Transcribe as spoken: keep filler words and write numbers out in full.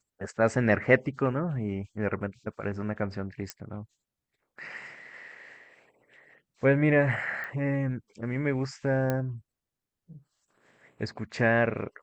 estás energético, ¿no? Y, y de repente te aparece una canción triste, ¿no? Pues mira, em, a mí me gusta escuchar.